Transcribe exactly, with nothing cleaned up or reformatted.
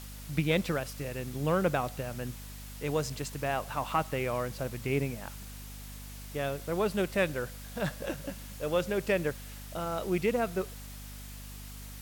be interested and learn about them, and it wasn't just about how hot they are inside of a dating app. Yeah, there was no Tinder. There was no Tinder. Uh, we did have the